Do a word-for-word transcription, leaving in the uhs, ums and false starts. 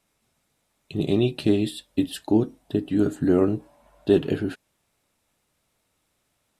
In any case, it's good that you have learned that everything